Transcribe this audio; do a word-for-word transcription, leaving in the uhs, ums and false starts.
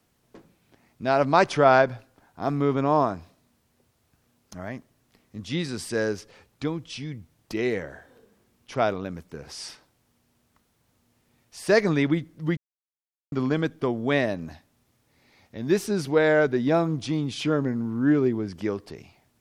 Not of my tribe. I'm moving on. All right? And Jesus says, don't you dare try to limit this. Secondly, we, we to limit the when. And this is where the young Gene Sherman really was guilty.